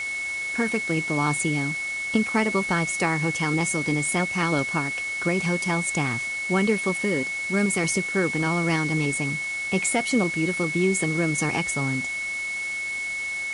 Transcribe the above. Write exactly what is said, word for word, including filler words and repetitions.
Perfectly Palacio. Incredible five-star hotel nestled in a Sao Paulo park, great hotel staff, wonderful food, rooms are superb and all around amazing. Exceptional beautiful views and rooms are excellent.